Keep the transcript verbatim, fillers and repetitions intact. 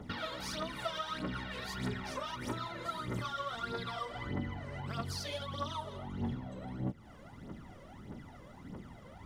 Have some fun, it's the drop from the volcano. I've seen them all.